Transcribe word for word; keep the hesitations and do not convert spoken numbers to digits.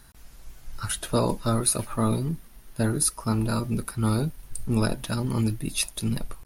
After twelve hours of rowing, the Rus climbed out of the canoe and led down on the beach to nip.